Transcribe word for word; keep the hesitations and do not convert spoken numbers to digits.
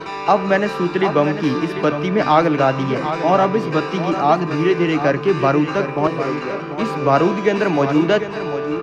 अब मैंने सूतली बम की इस बत्ती में आग लगा दी है और अब इस बत्ती की आग धीरे धीरे करके बारूद तक पहुंच गई है। इस बारूद के अंदर मौजूद है